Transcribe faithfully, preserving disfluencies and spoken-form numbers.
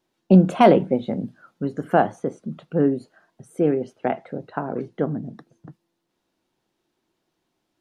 Intellivision was the first system to pose a serious threat to Atari's dominance.